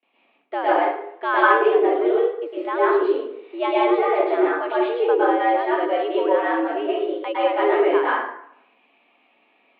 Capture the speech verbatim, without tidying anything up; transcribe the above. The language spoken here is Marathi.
तर काझी नजरुल इस्लामची यांच्या रचना पश्चिम बंगालच्या गल्ली बोळांमध्ये ऐकायला मिळतात.